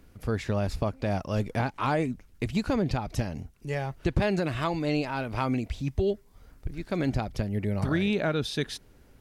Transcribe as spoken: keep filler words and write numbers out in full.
First or last, fuck that. Like, I, I if you come in top ten, yeah, depends on how many out of how many people, but if you come in top ten, you're doing all Three right. out of six